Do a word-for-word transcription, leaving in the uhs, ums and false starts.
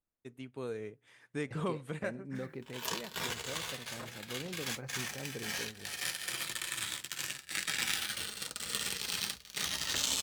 ese tipo de, de Es que compras. en lo que te quieras comprar cerca de casa, ponele te compras un camper entonces.